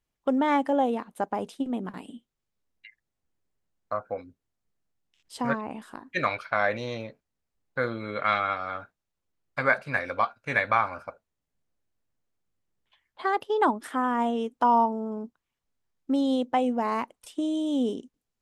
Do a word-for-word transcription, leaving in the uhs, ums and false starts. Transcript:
คุณแม่ก็เลยอยากจะไปที่ใหม่ครับผมๆใช่แล้วค่ะที่หนองคายนี่คืออ่าให้แวะที่ไหนหรือวะที่ไหนบ้างล่ะครับถ้าที่หนองคายตองมีไปแวะที่